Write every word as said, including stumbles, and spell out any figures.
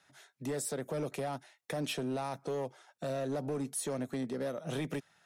di essere quello che ha cancellato eh, l'abolizione, quindi di aver ripristinato